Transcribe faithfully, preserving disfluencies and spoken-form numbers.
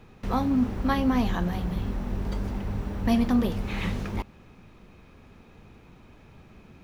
อ๋อไม่ไม่ค่ะไม่ไม่ไม่ไม่ต้องเบรก